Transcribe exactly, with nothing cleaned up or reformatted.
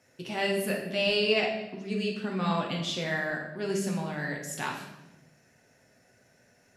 because they really promote and share really similar stuff.